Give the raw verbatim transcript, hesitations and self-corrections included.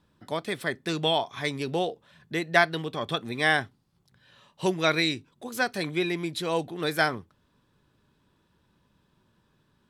có thể phải từ bỏ hay nhượng bộ để đạt được một thỏa thuận với Nga. Hungary, quốc gia thành viên Liên minh châu Âu cũng nói rằng